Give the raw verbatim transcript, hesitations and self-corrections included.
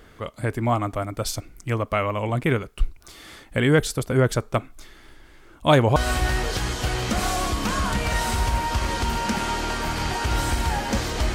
heti maanantaina tässä iltapäivällä ollaan kirjoitettu. Eli yhdeksästoista yhdeksättä Aivo...